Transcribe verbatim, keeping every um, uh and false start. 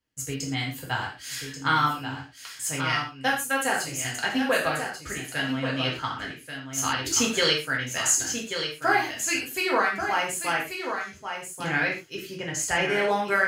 be demand for that. Be demand um, for that. So yeah, um, that's that's our two so cents. Yeah, I think we're both pretty firmly on the apartment firmly side, particularly for an investment. Particularly for, for, an investment. for, for your own for, place, for, like for your own place, like, you know, if, if you're going to stay there longer.